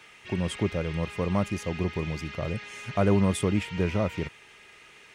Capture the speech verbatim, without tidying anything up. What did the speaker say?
cunoscute ale unor formații sau grupuri muzicale, ale unor soliști deja afirmați.